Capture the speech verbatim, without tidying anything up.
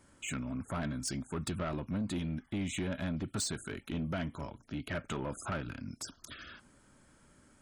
on financing for development in Asia and the Pacific in Bangkok, the capital of Thailand.